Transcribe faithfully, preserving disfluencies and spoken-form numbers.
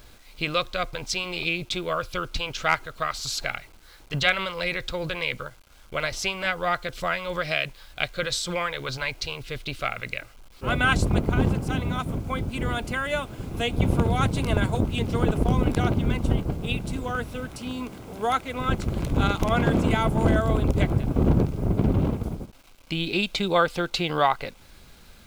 He looked up and seen the eighty-two R thirteen track across the sky. The gentleman later told a neighbor, "When I seen that rocket flying overhead, I could have sworn it was nineteen fifty-five again." I'm Ashton McIsaac signing off from Point Peter, Ontario. Thank you for watching, and I hope you enjoy the following documentary, eighty-two R thirteen rocket launch, uh, honors the Avro Arrow in Picton. The eighty-two R thirteen rocket.